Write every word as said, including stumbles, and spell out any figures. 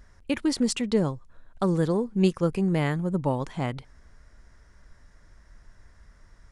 It was Mister Dill, a little, meek-looking man with a bald head.